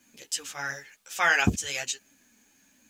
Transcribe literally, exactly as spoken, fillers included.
get too far, far enough to the edge of